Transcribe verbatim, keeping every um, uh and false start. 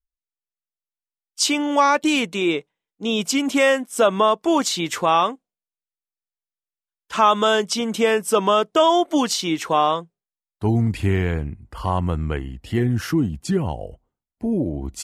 青蛙弟弟，你今天怎么不起床？他们今天怎么都不起床？冬天他们每天睡觉不起